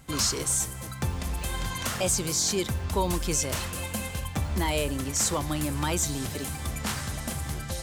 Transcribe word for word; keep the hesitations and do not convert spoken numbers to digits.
Clichês. É se vestir como quiser. Na Hering, sua mãe é mais livre.